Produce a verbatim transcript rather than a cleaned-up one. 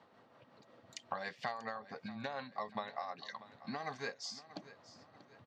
I found out that none of my audio, none of this,